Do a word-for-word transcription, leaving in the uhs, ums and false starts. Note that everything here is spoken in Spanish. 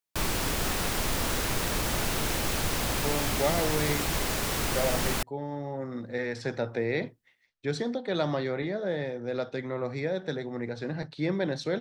Con Huawei, trabajé con eh, Z T E. Yo siento que la mayoría de, de la tecnología de telecomunicaciones aquí en Venezuela